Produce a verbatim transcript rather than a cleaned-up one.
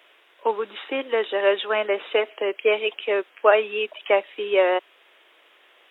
Au bout du fil, je rejoins le chef Pierrick Poirier du Café euh,